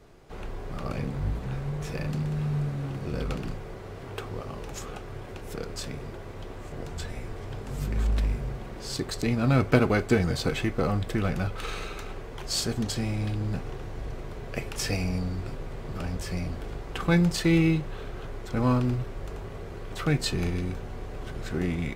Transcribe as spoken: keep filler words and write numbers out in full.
nine, ten, eleven, twelve, thirteen, fourteen, fifteen, sixteen. I know a better way of doing this actually, but I'm too late now. seventeen, eighteen, nineteen, twenty, twenty-one, twenty-two, twenty-three,